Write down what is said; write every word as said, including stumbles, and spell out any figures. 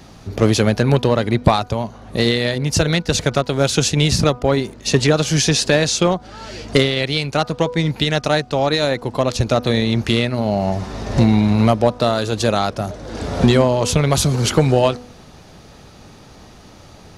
Improvvisamente il motore ha grippato e inizialmente è scattato verso sinistra, poi si è girato su se stesso e è rientrato proprio in piena traiettoria e Cocola ha centrato in pieno, una botta esagerata. Io sono rimasto sconvolto.